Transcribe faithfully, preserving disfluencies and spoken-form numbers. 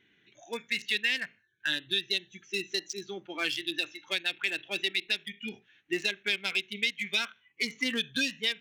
professionnel. Un deuxième succès cette saison pour A G deux R Citroën après la troisième étape du Tour des Alpes-Maritimes et du Var. Et c'est le deuxième